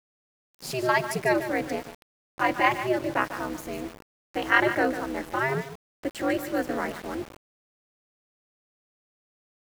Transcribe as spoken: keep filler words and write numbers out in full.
She'd like to go for a dip. I bet he'll be back home soon. They had a goat on their farm. The choice was the right one.